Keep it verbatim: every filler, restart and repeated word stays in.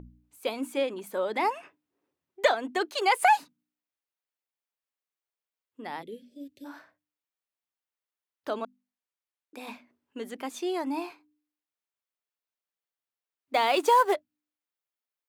先生に相談？どんと来なさい。なるほど。友って難しいよね。大丈夫。